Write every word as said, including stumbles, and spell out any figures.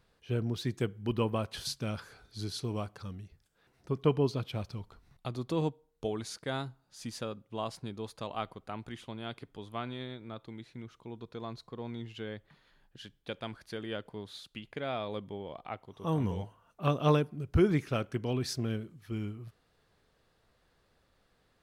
že musíte budovať vzťah so Slovákami. To, to bol začiatok. A do toho Poľska si sa vlastne dostal ako? Tam prišlo nejaké pozvanie na tú misijnú školu do tej Landskrony, že, že ťa tam chceli ako speakera, alebo ako to tam bolo? Ale prvýkrát, keď boli sme v